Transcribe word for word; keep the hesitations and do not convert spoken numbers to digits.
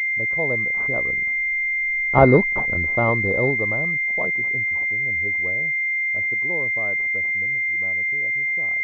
They call him Charon. I looked and found the elder man quite as interesting in his way as the glorified specimen of humanity at his side.